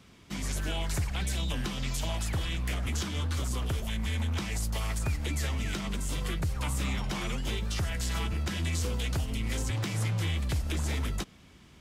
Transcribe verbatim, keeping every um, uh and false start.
Jesus walks until the money talks. Blink got me chill cause I'm living in an icebox. They tell me I've been slipping, I say I'm wide awake. Tracks hot and ready, so they call me Mister Easy Big. They say the